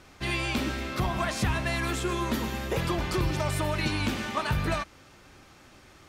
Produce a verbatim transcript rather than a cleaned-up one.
Qu'on voit jamais le jour et qu'on couche dans son lit en appelant.